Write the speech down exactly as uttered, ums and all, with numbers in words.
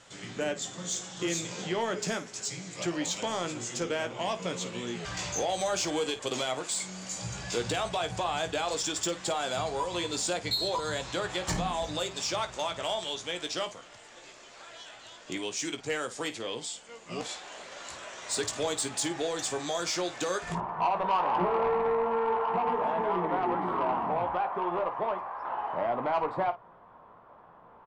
that in your attempt to respond to that offensively. Wall Marshall with it for the Mavericks. They're down by five. Dallas just took timeout. We're early in the second quarter, and Dirk gets fouled late in the shot clock and almost made the jumper. He will shoot a pair of free throws. Six points and two boards for Marshall. Dirk on the money. And now the Mavericks uh, fall back to within a point. And the Mavericks have